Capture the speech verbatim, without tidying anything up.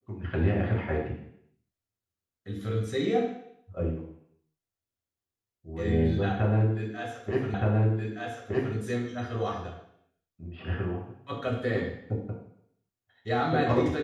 نخليها آخر حياتي. الفرنسية؟ أيوه. لأ، ومثلًا للأسف الفرن مثلًا للأسف الفرنسية مش آخر واحدة. مش آخر واحدة. فكّر تاني. يا عم طب هادّيك خلاص.